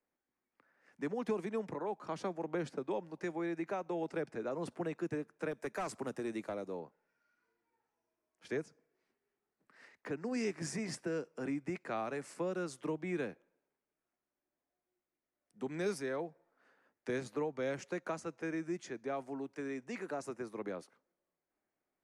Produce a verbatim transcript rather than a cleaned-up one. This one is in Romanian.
De multe ori vine un proroc, așa vorbește Domnul, te voi ridica două trepte, dar nu spune câte trepte cazi până te ridica la două. Știți? Că nu există ridicare fără zdrobire. Dumnezeu te zdrobește ca să te ridice. Diavolul te ridică ca să te zdrobească.